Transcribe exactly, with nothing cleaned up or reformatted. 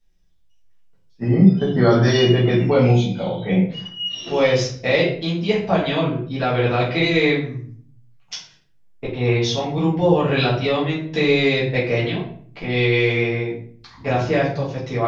Sí, festival de, de qué tipo de música, ¿ok? Pues es indie español y la verdad que, mm, que son grupos relativamente pequeños que gracias a estos festivales